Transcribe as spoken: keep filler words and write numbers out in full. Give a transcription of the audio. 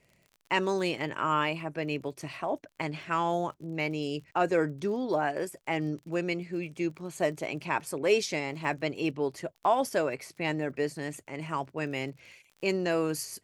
Emily and I have been able to help, and how many other doulas and women who do placenta encapsulation have been able to also expand their business and help women in those